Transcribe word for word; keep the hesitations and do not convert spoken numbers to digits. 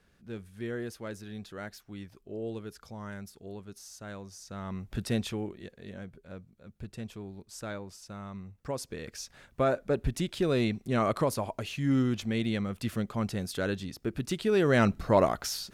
the various ways that it interacts with all of its clients, all of its sales um, potential, you know, uh, uh, potential sales um, prospects. But but particularly, you know, across a, a huge medium of different content strategies, but particularly around products.